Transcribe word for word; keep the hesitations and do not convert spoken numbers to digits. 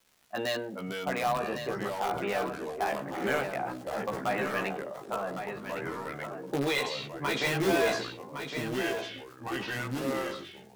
And then, and then cardiologist is Octavio Skyler, by his running son, by his running, which my grandpa, my grandpa, my grandpa.